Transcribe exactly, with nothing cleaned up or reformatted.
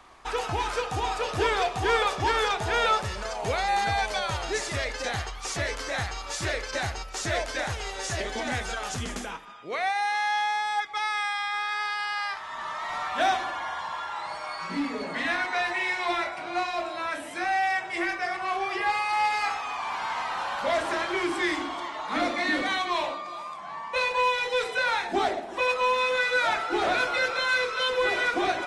Bienvenido a Club La C, mi gente, vamos a bullar. Por San Lucy, lo que llevamos. Vamos a gustar, vamos a bailar.